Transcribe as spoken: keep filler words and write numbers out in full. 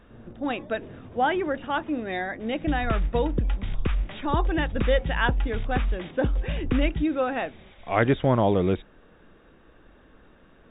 point. But while you were talking there, Nick and I are both chomping at the bit to ask you a question. So, Nick, you go ahead. I just want all our listeners